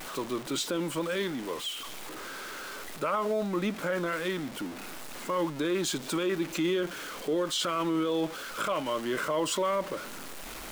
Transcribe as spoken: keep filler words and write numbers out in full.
dat het de stem van Eli was. Daarom liep hij naar Eli toe. Maar ook deze tweede keer hoort Samuel: ga maar weer gauw slapen.